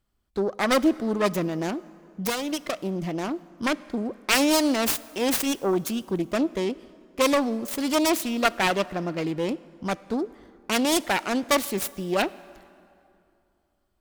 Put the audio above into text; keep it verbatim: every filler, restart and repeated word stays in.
ಅವಧಿ ಪೂರ್ವ ಜನನ, ಜೈವಿಕ ಇಂಧನ ಮತ್ತು I N S A C O G ಕುರಿತಂತೆ ಕೆಲವು ಸೃಜನಶೀಲ ಕಾರ್ಯಕ್ರಮಗಳಿವೆ ಮತ್ತು ಅನೇಕ ಅಂತರ್ಶಿಸ್ತೀಯ